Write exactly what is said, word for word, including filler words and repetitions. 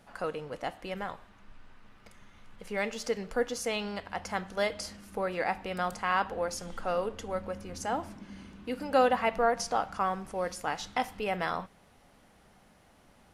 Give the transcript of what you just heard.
coding with F B M L. If you're interested in purchasing a template for your F B M L tab or some code to work with yourself, you can go to hyperarts dot com forward slash F B M L